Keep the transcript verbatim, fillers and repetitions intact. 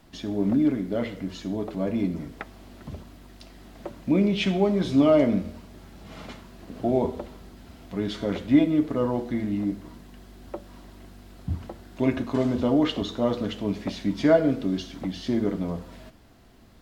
всего мира и даже для всего творения. Мы ничего не знаем о происхождении пророка Ильи, только кроме того, что сказано, что он фисфитянин, то есть из северного